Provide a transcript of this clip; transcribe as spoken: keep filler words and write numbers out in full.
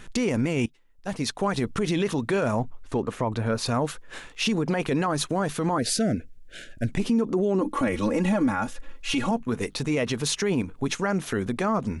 "Dear me, that is quite a pretty little girl," thought the frog to herself. "She would make a nice wife for my son." And picking up the walnut cradle in her mouth, she hopped with it to the edge of a stream which ran through the garden.